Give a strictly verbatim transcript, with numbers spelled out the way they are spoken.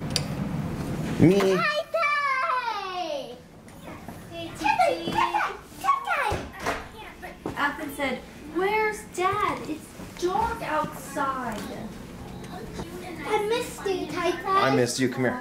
Mi. Hey, Titi. Ethan said, "Where's Dad? It's dark outside." I missed you, Tai Tai. I missed you. Come here.